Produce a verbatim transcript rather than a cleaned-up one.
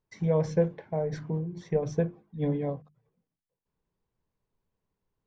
Syosset High School, Syosset, New York.